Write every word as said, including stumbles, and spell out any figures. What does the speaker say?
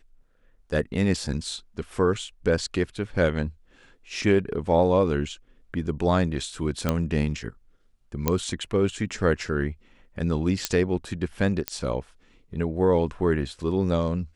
that innocence, the first best gift of heaven, should, of all others, be the blindest to its own danger, the most exposed to treachery, and the least able to defend itself in a world where it is little known